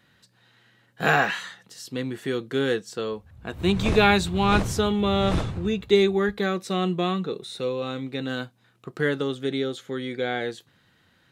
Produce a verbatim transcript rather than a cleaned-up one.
Ah, just made me feel good. So I think you guys want some uh, weekday workouts on bongos. So I'm gonna prepare those videos for you guys.